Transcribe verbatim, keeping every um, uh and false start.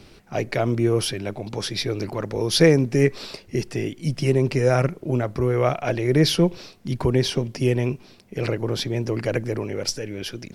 hay cambios en la composición del cuerpo docente este, y tienen que dar una prueba al egreso y con eso obtienen el reconocimiento del carácter universitario de su título.